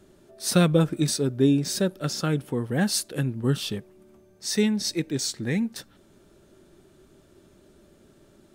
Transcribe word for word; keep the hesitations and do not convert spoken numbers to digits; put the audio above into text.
Sabbath is a day set aside for rest and worship. Since it is linked